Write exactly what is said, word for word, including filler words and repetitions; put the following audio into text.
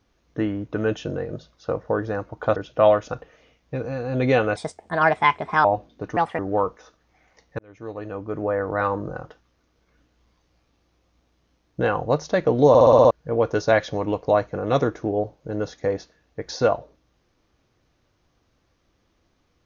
the dimension names. So for example, there's a dollar sign. And, and again, that's just an artifact of how the drill through works. And there's really no good way around that. Now, let's take a look at what this action would look like in another tool, in this case, Excel.